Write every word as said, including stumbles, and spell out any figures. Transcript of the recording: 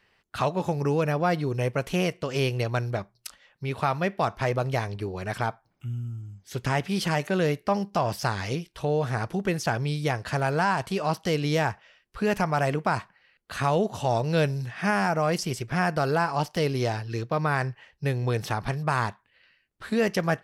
เขาก็คงรู้นะว่าอยู่ในประเทศตัวเองเนี่ยมันแบบมีความไม่ปลอดภัยบางอย่างอยู่นะครับสุดท้ายพี่ชายก็เลยต้องต่อสายโทรหาผู้เป็นสามีอย่างคาราล่าที่ออสเตรเลียเพื่อทำอะไรรู้ป่ะเขาขอเงินห้าร้อยสี่สิบห้าดอลลาร์ออสเตรเลียหรือประมาณ หนึ่งหมื่นสามพัน บาทเพื่อจะมา